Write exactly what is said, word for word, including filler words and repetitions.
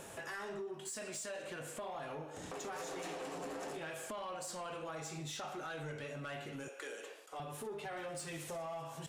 an angled semicircular file to actually, you know, file a side away so you can shuffle it over a bit and make it look good. Right, before we carry on too far,